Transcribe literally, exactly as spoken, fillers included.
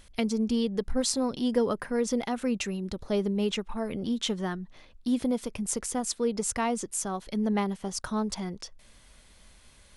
And indeed, the personal ego occurs in every dream to play the major part in each of them, even if it can successfully disguise itself in the manifest content.